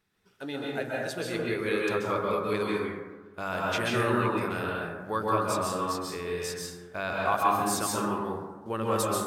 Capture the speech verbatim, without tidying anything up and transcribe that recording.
I mean, I, this might be a great way to talk about the way that we uh, generally kind of work on songs is uh, often someone, one of us will